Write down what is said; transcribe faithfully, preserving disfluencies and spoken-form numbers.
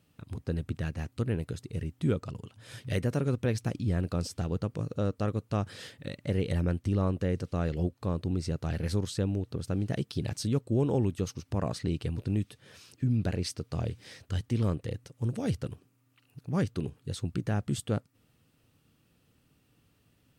mutta ne pitää tehdä todennäköisesti eri työkaluilla. Ja ei tämä tarkoita pelkästään iän kanssa, tämä voi tapa, äh, tarkoittaa eri elämäntilanteita tai loukkaantumisia tai resurssien muuttamista tai mitä ikinä. Että joku on ollut joskus paras liike, mutta nyt ympäristö tai, tai tilanteet on vaihtanut, vaihtunut ja sun pitää pystyä